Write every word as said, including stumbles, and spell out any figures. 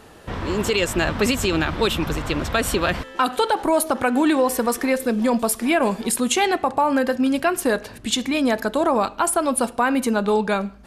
Интересно, позитивно, очень позитивно. Спасибо. А кто-то просто прогуливался воскресным днем по скверу и случайно попал на этот мини-концерт, впечатления от которого останутся в памяти надолго.